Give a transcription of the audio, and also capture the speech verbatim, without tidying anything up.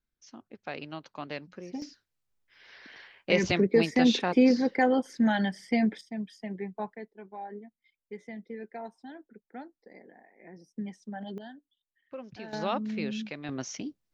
Só, epá, e não te condeno por Sim. isso. É, é sempre porque muito eu sempre chato. tive aquela semana, sempre, sempre, sempre, em qualquer trabalho, eu sempre tive aquela semana, porque pronto, era, era a minha semana de anos. Por motivos um, óbvios, que é mesmo assim.